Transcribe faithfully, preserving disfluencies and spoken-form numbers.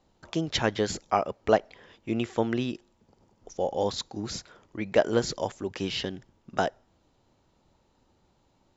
parking charges are applied uniformly for all schools regardless of location but